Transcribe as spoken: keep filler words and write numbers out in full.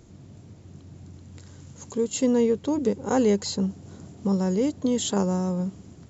включи на ютубе алексин малолетние шалавы